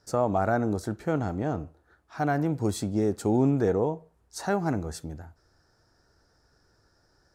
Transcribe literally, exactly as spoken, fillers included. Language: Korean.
그래서 말하는 것을 표현하면 하나님 보시기에 좋은 대로 사용하는 것입니다.